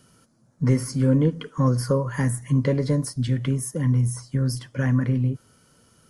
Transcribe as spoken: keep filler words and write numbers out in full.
This unit also has intelligence duties and is used primarily